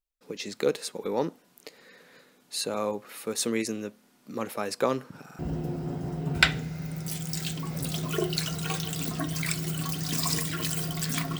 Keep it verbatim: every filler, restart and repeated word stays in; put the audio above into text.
which is good, it's what we want. So for some reason the modifier is gone.